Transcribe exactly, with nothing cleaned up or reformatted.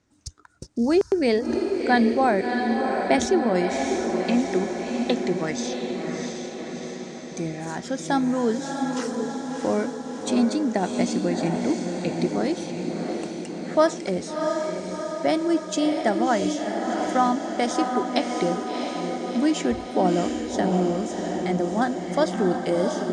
We will convert passive voice into active voice. There are also some rules for changing the passive voice into active voice. First is, when we change the voice from passive to active, we should follow some rules, and the one first rule is